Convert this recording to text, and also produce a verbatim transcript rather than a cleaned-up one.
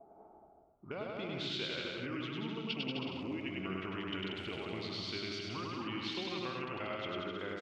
That being said, there is movement toward avoiding mercury dental fillings since mercury is still an environmental hazard and